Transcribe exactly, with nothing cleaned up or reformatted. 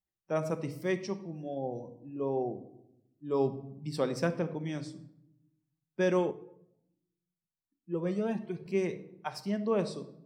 tan satisfecho como lo, lo visualizaste al comienzo. Pero lo bello de esto es que haciendo eso,